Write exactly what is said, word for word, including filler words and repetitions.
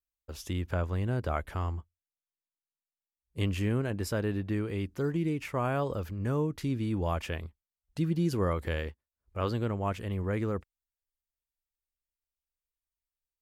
of steve pavlina dot com. In June, I decided to do a thirty-day trial of no T V watching. D V Ds were okay, but I wasn't going to watch any regular